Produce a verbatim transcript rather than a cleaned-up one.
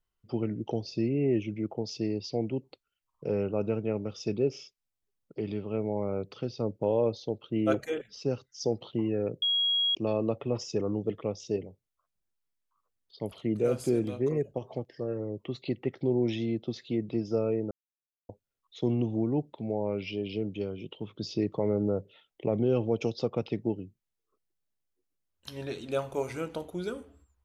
pourrais lui conseiller et je lui conseille sans doute euh, la dernière Mercedes. Elle est vraiment euh, très sympa, son prix, Laquelle? certes, son prix, euh, la, la classe C, la nouvelle classe C, là. Son prix, il est un peu Classé, élevé. d'accord. Par contre, là, tout ce qui est technologie, tout ce qui est design, son nouveau look, moi, j'ai- j'aime bien. Je trouve que c'est quand même euh, la meilleure voiture de sa catégorie. Il est, il est encore jeune, ton cousin?